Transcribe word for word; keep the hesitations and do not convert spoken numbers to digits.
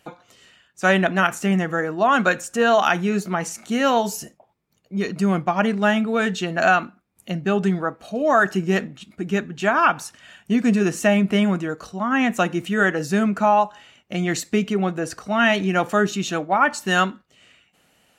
So I ended up not staying there very long, but still I used my skills doing body language and um, and building rapport to get get jobs. You can do the same thing with your clients. Like if you're at a Zoom call and you're speaking with this client, you know, first you should watch them